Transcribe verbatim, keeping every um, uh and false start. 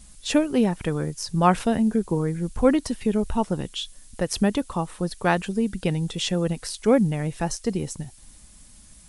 Shortly afterwards, Marfa and Grigori reported to Fyodor Pavlovich that Smerdjakov was gradually beginning to show an extraordinary fastidiousness.